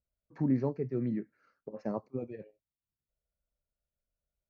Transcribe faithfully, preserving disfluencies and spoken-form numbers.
tous les gens qui étaient au milieu. Bon, c'est un peu aberrant.